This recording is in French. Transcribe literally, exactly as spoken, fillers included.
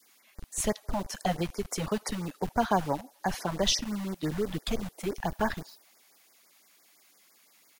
Cette pente avait été retenue auparavant afin d'acheminer de l'eau de qualité à Paris.